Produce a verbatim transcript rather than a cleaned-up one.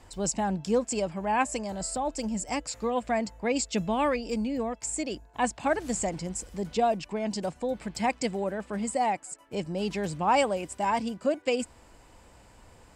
was found guilty of harassing and assaulting his ex-girlfriend, Grace Jabbari, in New York City. As part of the sentence, the judge granted a full protective order for his ex. If Majors violates that, he could face